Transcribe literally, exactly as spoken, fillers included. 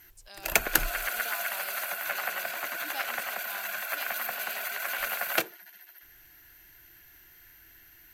äh, oder halt über Instagram, per E-Mail, wir teilen